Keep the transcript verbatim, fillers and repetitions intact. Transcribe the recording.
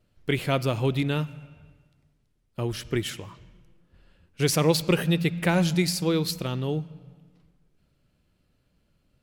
Prichádza hodina a už prišla. Že sa rozprchnete každý svojou stranou